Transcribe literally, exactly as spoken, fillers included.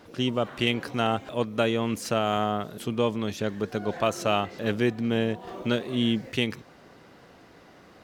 Tkliwa, piękna, oddająca cudowność jakby tego pasa wydmy, no i piękna